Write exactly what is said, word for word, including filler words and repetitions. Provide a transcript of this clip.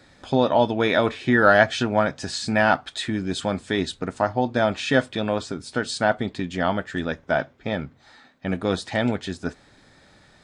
pull it all the way out here, I actually want it to snap to this one face. But if I hold down shift, you'll notice that it starts snapping to geometry like that pin. And it goes ten, which is the